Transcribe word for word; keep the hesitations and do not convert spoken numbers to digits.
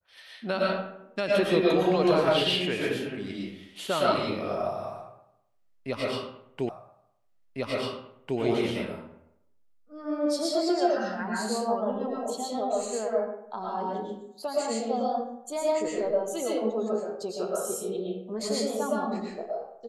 那那这个工作它的薪水是比上一个要要多一点的。嗯，其实这个很难说，因为我签的是呃，算是一份兼职的自由工作者的这个协议，我们是以项目制的，